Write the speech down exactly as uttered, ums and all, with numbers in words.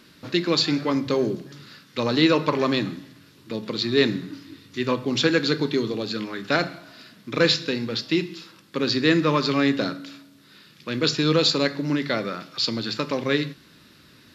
L'article cinquanta-u de la Llei del Parlament, del President i del Consell Executiu de la Generalitat resta investit President de la Generalitat. La investidura serà comunicada a Sa Majestat el Rei